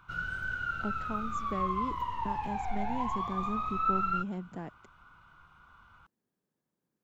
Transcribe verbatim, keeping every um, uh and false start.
Accounts varied, but as many as a dozen people may have died.